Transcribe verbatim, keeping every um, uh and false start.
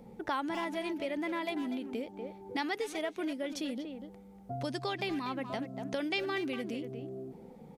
காமராஜரின் பிறந்த நாளை முன்னிட்டு நமது சிறப்பு நிகழ்ச்சியில் புதுக்கோட்டை மாவட்டம் தொண்டைமான் விடுதி